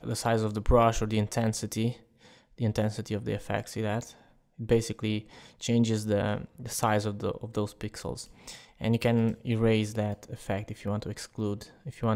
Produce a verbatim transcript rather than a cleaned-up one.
the size of the brush or the intensity, the intensity of the effect. See that? It basically changes the, the size of the of those pixels, and you can erase that effect if you want to exclude, if you want